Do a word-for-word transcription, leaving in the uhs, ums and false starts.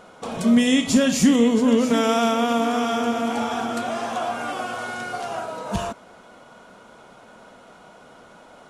میکشونم.